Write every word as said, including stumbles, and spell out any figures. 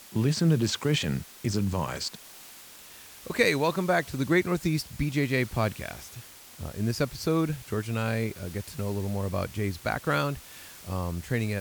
Listener discretion is advised. Okay, welcome back to the Great Northeast B J J podcast. Uh, in this episode, George and I uh, get to know a little more about Jay's background, um, training at